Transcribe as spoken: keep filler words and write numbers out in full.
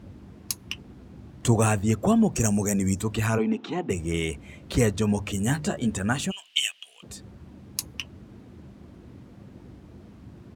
Tugathiĩ kwamũkĩra mũgeni witũ kĩharo-inĩ kĩa ndege kĩa Jomo Kenyatta International Airport.